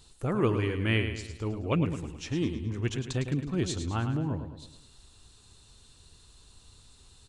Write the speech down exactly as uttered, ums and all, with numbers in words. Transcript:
thoroughly amazed at the wonderful change which had taken place in my morals.